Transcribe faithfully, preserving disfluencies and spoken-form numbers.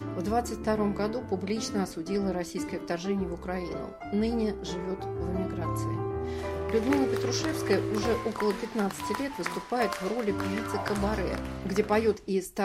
В двадцать втором году публично осудила российское вторжение в Украину. Ныне живет в эмиграции. Людмила Петрушевская уже около пятнадцати лет выступает в роли певицы кабаре, где поет и